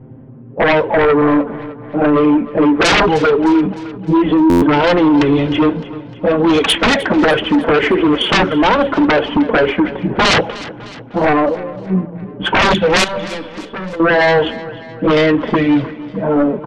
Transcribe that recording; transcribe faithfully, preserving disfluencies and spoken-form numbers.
or, or a, a variable that we use in designing the engine. And we expect combustion pressures and a certain amount of combustion pressures to help uh, squeeze the walls against the cylinder walls and to uh,